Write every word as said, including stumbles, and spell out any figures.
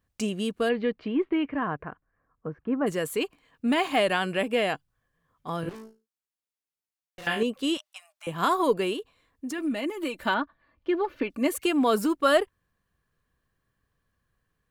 T V پر جو چیز دیکھ رہا تھا اس کی وجہ سے میں حیران رہ گیا اور حیرانی کی انتہا ہو گئی جب میں نے دیکھا کہ وہ فٹنس کے موضوع پر